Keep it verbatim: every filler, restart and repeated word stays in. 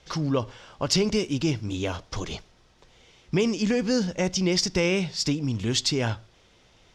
kugler og tænkte ikke mere på det. Men i løbet af de næste dage steg min lyst til at